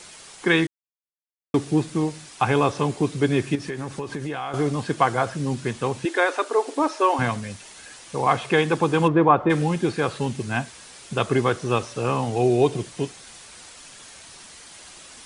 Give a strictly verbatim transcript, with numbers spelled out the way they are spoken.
creio que o custo, a relação custo-benefício não fosse viável e não se pagasse nunca. Então fica essa preocupação realmente. Eu acho que ainda podemos debater muito esse assunto, né, da privatização ou outro